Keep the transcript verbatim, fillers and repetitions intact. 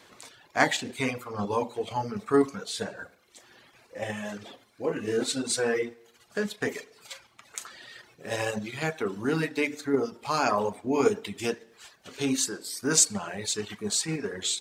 actually came from a local home improvement center. And what it is is a fence picket. And you have to really dig through a pile of wood to get a piece that's this nice. As you can see, there's